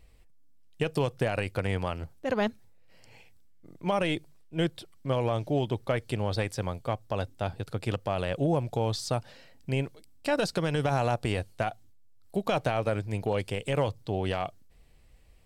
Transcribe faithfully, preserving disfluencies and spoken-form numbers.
Ja tuottaja Riikka Nyman. Terve. Mari, nyt me ollaan kuultu kaikki nuo seitsemän kappaletta, jotka kilpailee U M K:ssa, niin käytäisikö me nyt vähän läpi, että kuka täältä nyt niinku oikein erottuu ja